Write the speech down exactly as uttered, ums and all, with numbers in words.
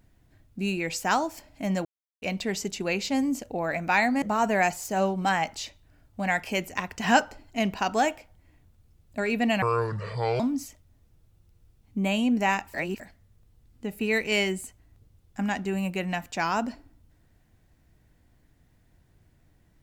view yourself and the way you enter situations or environment bother us so much when our kids act up in public or even in our own homes. Name that fear. The fear is, I'm not doing a good enough job.